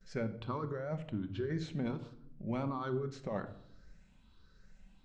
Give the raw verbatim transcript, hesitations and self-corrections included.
said telegraph to J. Smith when I would start.